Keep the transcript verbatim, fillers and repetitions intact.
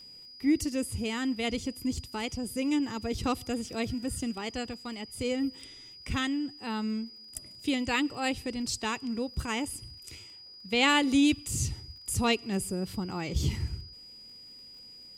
Güte des Herrn werde ich jetzt nicht weiter singen, aber ich hoffe, dass ich euch ein bisschen weiter davon erzählen kann. Ähm, vielen Dank euch für den starken Lobpreis. Wer liebt Zeugnisse von euch?